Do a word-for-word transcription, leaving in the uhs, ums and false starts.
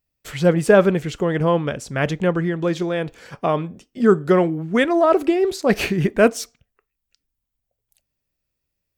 For seventy-seven, if you're scoring at home, that's magic number here in Blazerland. Um, you're going to win a lot of games. Like, that's